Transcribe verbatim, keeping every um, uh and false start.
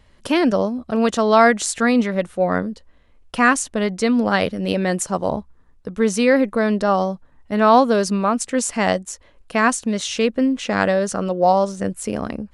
Candle, on which a large stranger had formed, cast but a dim light in the immense hovel. The brazier had grown dull, and all those monstrous heads cast misshapen shadows on the walls and ceiling.